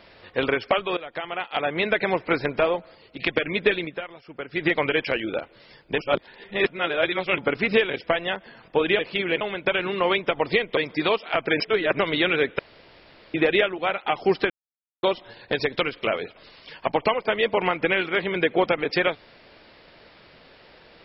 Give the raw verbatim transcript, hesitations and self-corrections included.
el respaldo de la Cámara a la enmienda que hemos presentado y que permite limitar la superficie con derecho a ayuda. De la superficie en España podría elegible aumentar en un noventa por ciento, veintidós a treinta y uno millones de hectáreas, y daría lugar a ajustes en sectores claves. Apostamos también por mantener el régimen de cuotas lecheras